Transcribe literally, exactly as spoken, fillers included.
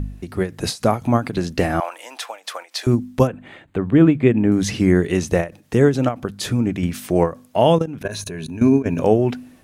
Grit. The stock market is down in twenty twenty-two, but the really good news here is that there is an opportunity for all investors, new and old,